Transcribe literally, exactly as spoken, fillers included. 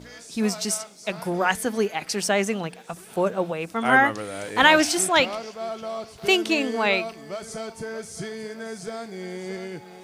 he was just aggressively exercising like a foot away from her. I remember that, yeah. And I was just like thinking like